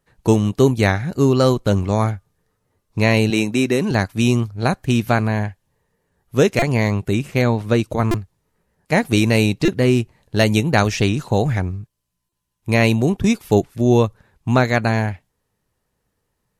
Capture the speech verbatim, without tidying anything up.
cùng tôn giả Ưu Lâu Tần Loa, Ngài liền đi đến lạc viên Lathivana với cả ngàn tỷ kheo vây quanh. Các vị này trước đây là những đạo sĩ khổ hạnh. Ngài muốn thuyết phục vua Magadha.